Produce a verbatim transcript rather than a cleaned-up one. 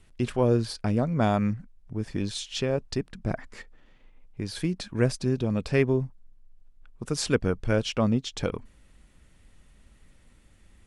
It was a young man with his chair tipped back. His feet rested on a table with a slipper perched on each toe.